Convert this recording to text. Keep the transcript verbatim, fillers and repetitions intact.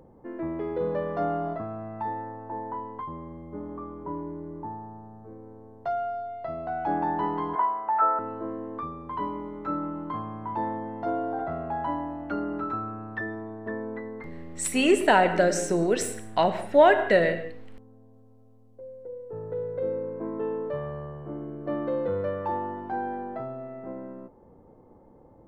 Seas are the source of water.